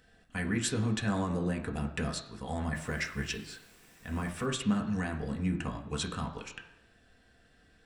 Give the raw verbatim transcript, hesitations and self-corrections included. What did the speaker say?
I reached the hotel on the lake about dusk with all my fresh riches, and my first mountain ramble in Utah was accomplished.